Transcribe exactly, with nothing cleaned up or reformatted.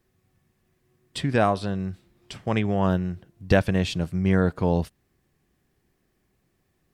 two thousand twenty-one definition of miracle.